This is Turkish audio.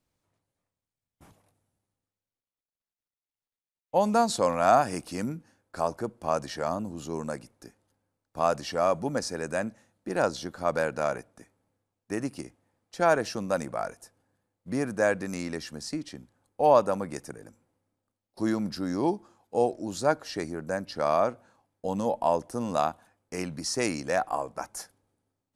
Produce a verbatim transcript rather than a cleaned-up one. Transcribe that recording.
Ondan sonra hekim kalkıp padişahın huzuruna gitti. Padişah bu meseleden birazcık haberdar etti. Dedi ki, çare şundan ibaret. Bir derdin iyileşmesi için o adamı getirelim. Kuyumcuyu o uzak şehirden çağır, onu altınla, elbise ile aldat.